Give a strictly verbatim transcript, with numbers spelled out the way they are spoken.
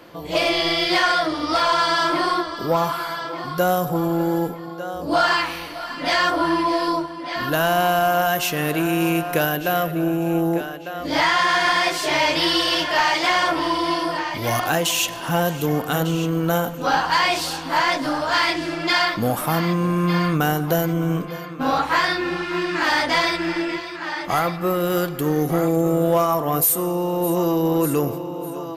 illallahu wahdahu wahdahu la sharika lahu la sharika lahu wa ashhadu anna wa ashhadu anna Muhammadan Muhammadan abduhu wa rasuluh